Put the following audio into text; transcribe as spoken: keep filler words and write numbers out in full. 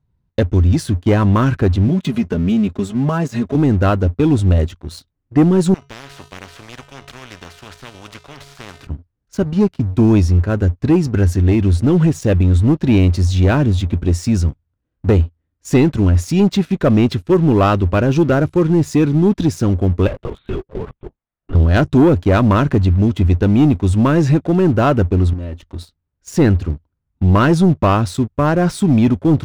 É por isso que é a marca de multivitamínicos mais recomendada pelos médicos. Dê mais um passo para assumir o controle da sua saúde com Centrum. Sabia que dois em cada três brasileiros não recebem os nutrientes diários de que precisam? Bem, Centrum é cientificamente formulado para ajudar a fornecer nutrição completa ao seu corpo. Não é à toa que é a marca de multivitamínicos mais recomendada pelos médicos. Centrum, mais um passo para assumir o controle.